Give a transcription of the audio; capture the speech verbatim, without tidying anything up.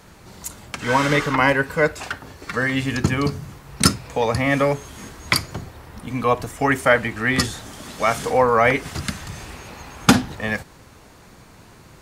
If you want to make a miter cut, very easy to do. Pull the handle. You can go up to forty-five degrees, left or right. And if